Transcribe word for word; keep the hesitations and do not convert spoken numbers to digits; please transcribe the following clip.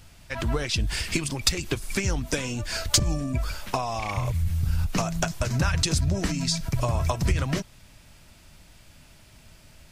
that direction. He was going to take the film thing to uh, uh, uh, not just movies uh, of being a movie.